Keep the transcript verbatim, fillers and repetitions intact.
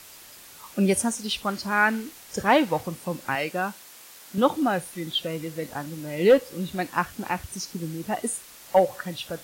Und jetzt hast du dich spontan drei Wochen vom Eiger nochmal für ein Trail-Event angemeldet. Und ich meine, achtundachtzig Kilometer ist auch kein Spaziergang.